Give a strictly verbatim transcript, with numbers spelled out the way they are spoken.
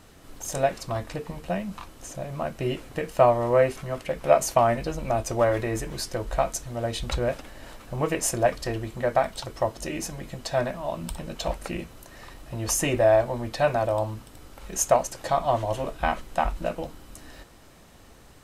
select my clipping plane. So it might be a bit far away from your object, but that's fine. It doesn't matter where it is, it will still cut in relation to it. And with it selected, we can go back to the properties and we can turn it on in the top view. And you'll see there, when we turn that on, it starts to cut our model at that level.